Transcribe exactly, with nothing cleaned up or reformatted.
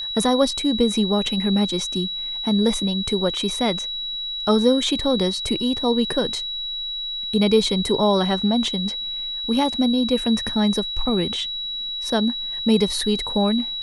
as I was too busy watching Her Majesty and listening to what she said, although she told us to eat all we could. In addition to all I have mentioned, we had many different kinds of porridge, some made of sweet corn